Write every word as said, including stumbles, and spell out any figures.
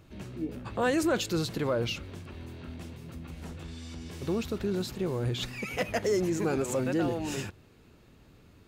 А, я знаю, что ты застреваешь. Потому что ты застреваешь. Я не знаю, на самом деле.